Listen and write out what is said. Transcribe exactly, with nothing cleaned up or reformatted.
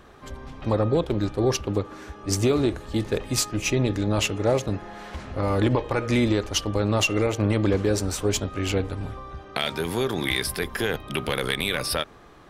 Мы работаем для того, чтобы сделали какие-то исключения для наших граждан, либо продлили это, чтобы наши граждане не были обязаны срочно приезжать домой. Adevărul este că, după revenirea sa